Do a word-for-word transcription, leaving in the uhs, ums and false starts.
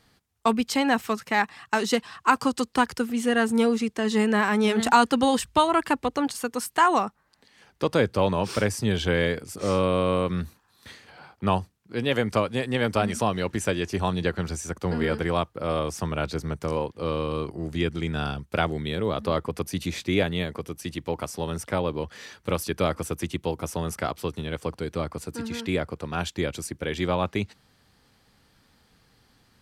obyčajná fotka a že ako to takto vyzerá zneužitá žena a neviem mm. čo. Ale to bolo už pol roka potom, čo sa to stalo. Toto je to, no, presne, že um, no, neviem to, ne, neviem to ani slovami opísať. Ja ti hlavne ďakujem, že si sa k tomu mm. vyjadrila. Uh, som rád, že sme to uh, uviedli na pravú mieru a to, ako to cítiš ty a nie ako to cíti polka Slovenska, lebo proste to, ako sa cíti polka Slovenska, absolútne nereflektuje to, ako sa cítiš mm. ty, ako to máš ty a čo si prežívala ty.